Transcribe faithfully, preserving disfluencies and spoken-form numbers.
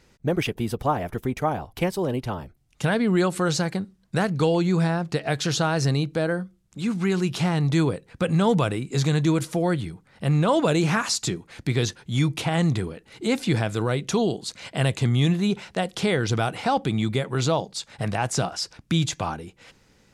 Membership fees apply after free trial. Cancel anytime. Can I be real for a second? That goal you have to exercise and eat better, you really can do it. But nobody is going to do it for you. And nobody has to, because you can do it if you have the right tools and a community that cares about helping you get results. And that's us, Beachbody.